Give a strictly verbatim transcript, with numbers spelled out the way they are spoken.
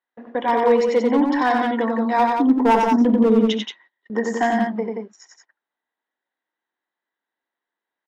but I wasted no time in going out and crossing the bridge to the sand pits.